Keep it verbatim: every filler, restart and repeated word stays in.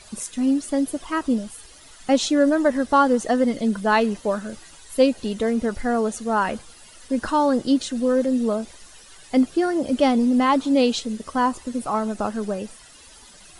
a strange sense of happiness, as she remembered her father's evident anxiety for her safety during their perilous ride, recalling each word and look, and feeling again in imagination the clasp of his arm about her waist.